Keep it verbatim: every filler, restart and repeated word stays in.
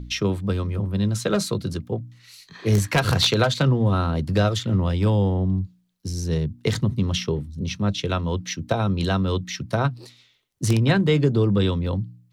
שוב ביום יום, וננסה לעשות את זה פה. אז ככה, השאלה שלנו, האתגר שלנו היום, זה איך נותנים משוב. זה נשמעת שאלה מאוד פשוטה, מילה מאוד פשוטה. זה עניין די גדול ביום יום.